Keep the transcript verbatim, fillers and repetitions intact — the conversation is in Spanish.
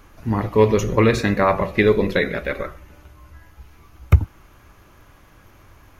Marcó dos goles en cada partido contra Inglaterra.